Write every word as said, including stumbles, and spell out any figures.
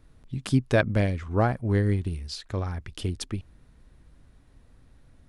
You keep that badge right where it is, Calliope Catesby.